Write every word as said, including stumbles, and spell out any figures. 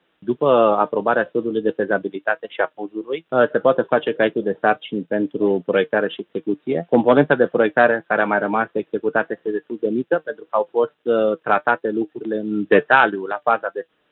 După aprobarea studiului de fezabilitate și a fuzului, se poate face caietul de sarcini pentru proiectare și execuție. Componenta de proiectare care a mai rămas executată este destul de mică, pentru că au fost tratate lucrurile în detaliu la faza de